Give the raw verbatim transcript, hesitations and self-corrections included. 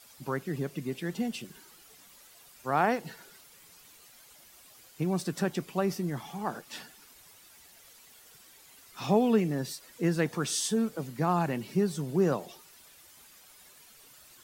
break your hip to get your attention. Right? He wants to touch a place in your heart. Holiness is a pursuit of God and His will.